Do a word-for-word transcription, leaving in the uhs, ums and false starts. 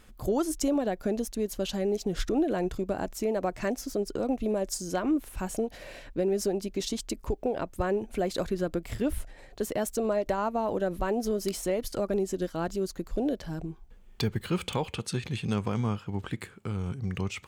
Großes Thema, da könntest du jetzt wahrscheinlich eine Stunde lang drüber erzählen, aber kannst du es uns irgendwie mal zusammenfassen, wenn wir so in die Geschichte gucken, ab wann vielleicht auch dieser Begriff das erste Mal da war oder wann so sich selbst organisierte Radios gegründet haben? Der Begriff taucht tatsächlich in der Weimarer Republik äh, im deutsch,